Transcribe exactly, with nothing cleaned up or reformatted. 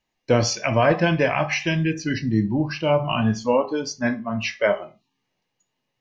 Das Erweitern der Abstände zwischen den Buchstaben eines Wortes nennt man Sperren.